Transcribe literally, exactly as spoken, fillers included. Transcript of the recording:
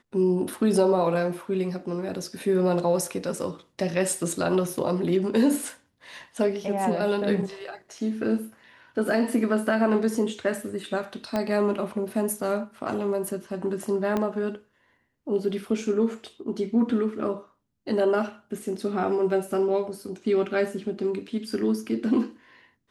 Im Frühsommer oder im Frühling hat man mehr das Gefühl, wenn man rausgeht, dass auch der Rest des Landes so am Leben ist, sage ich jetzt Ja, das mal, und stimmt. irgendwie aktiv ist. Das Einzige, was daran ein bisschen stresst, ist, ich schlafe total gern mit offenem Fenster, vor allem wenn es jetzt halt ein bisschen wärmer wird, um so die frische Luft und die gute Luft auch in der Nacht ein bisschen zu haben. Und wenn es dann morgens um vier Uhr dreißig mit dem Gepiepse losgeht, dann